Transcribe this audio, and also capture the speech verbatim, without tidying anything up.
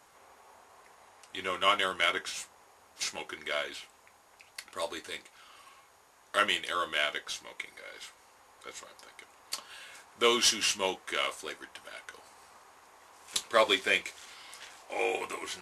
you know, non-aromatic smoking guys probably think, I mean aromatic smoking guys, that's what I'm thinking. Those who smoke uh, flavored tobacco probably think, oh, those